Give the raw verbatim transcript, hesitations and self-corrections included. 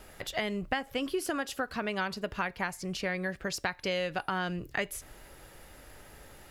And Beth, thank you so much for coming on to the podcast and sharing your perspective. Um, it's